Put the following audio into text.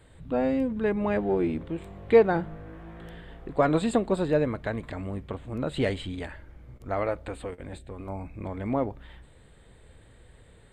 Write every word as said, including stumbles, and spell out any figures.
ahí le muevo y pues queda. Cuando sí son cosas ya de mecánica muy profundas, sí, ahí sí ya, la verdad te soy honesto, no, no le muevo.